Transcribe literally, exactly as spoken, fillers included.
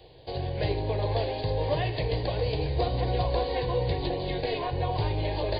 Make fun of money, surprisingly funny. Welcome your unable pictures, you they have no idea.